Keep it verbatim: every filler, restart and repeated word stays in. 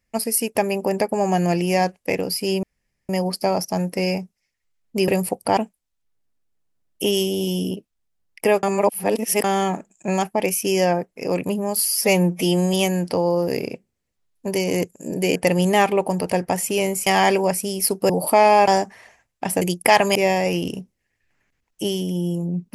No sé si también cuenta como manualidad, pero sí me gusta bastante dibujar, enfocar. Y creo que Amor Fati será más parecida o el mismo sentimiento de, de, de terminarlo con total paciencia, algo así súper dibujada, hasta dedicarme y, y